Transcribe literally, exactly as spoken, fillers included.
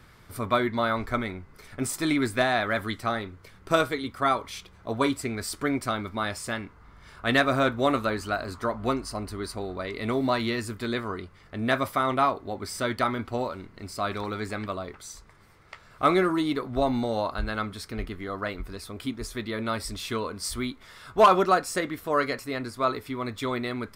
forebode my oncoming, and still he was there every time, perfectly crouched, awaiting the springtime of my ascent. I never heard one of those letters drop once onto his hallway in all my years of delivery, and never found out what was so damn important inside all of his envelopes. I'm going to read one more, and then I'm just going to give you a rating for this one. Keep this video nice and short and sweet. What I would like to say before I get to the end as well, if you want to join in with